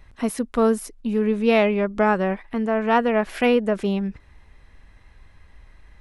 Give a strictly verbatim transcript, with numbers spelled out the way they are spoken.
I suppose you revere your brother and are rather afraid of him.